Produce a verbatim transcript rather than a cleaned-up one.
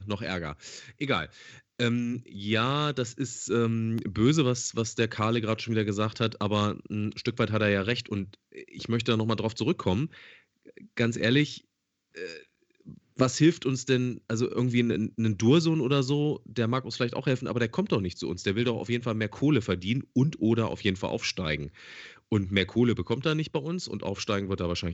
noch ärger. Egal. Ähm, ja, das ist ähm, böse, was, was der Kahle gerade schon wieder gesagt hat, aber ein Stück weit hat er ja recht und ich möchte da nochmal drauf zurückkommen. Ganz ehrlich, äh, was hilft uns denn, also irgendwie ein, ein Dursun oder so, der mag uns vielleicht auch helfen, aber der kommt doch nicht zu uns. Der will doch auf jeden Fall mehr Kohle verdienen und oder auf jeden Fall aufsteigen. Und mehr Kohle bekommt er nicht bei uns und aufsteigen wird er wahrscheinlich